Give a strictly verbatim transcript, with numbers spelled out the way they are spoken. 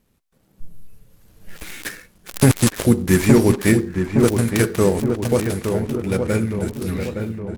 Route des Vieux Rotés, soixante-quatorze trois cent cinquante La Balle-de-Tige.